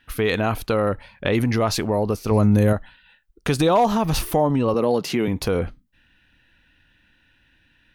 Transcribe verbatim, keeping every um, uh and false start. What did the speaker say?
and after uh, even Jurassic World I throw in there, because they all have a formula they're all adhering to.